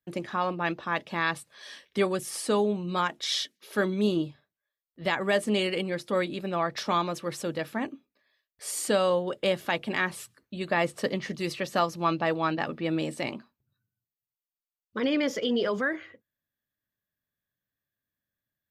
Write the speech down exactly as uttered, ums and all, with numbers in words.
Columbine podcast, there was so much for me that resonated in your story, even though our traumas were so different. So if I can ask you guys to introduce yourselves one by one, that would be amazing. My name is Amy Over.